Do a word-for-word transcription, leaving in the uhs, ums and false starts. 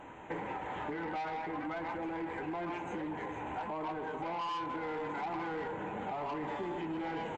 Hereby congratulate the Munchkins on this well-deserved honor of receiving this